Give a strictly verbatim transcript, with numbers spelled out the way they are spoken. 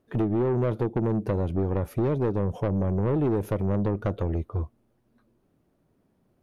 Escribió unas documentadas biografías de don Juan Manuel y de Fernando el Católico.